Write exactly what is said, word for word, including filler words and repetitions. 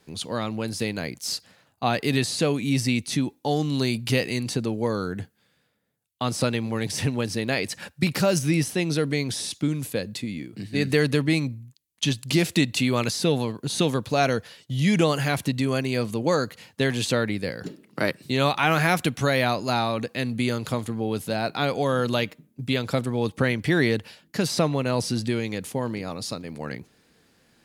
or on Wednesday nights. Uh, it is so easy to only get into the Word on Sunday mornings and Wednesday nights because these things are being spoon-fed to you. Mm-hmm. They're they're being just gifted to you on a silver silver platter. You don't have to do any of the work. They're just already there. Right. You know, I don't have to pray out loud and be uncomfortable with that, I, or like be uncomfortable with praying, period, because someone else is doing it for me on a Sunday morning.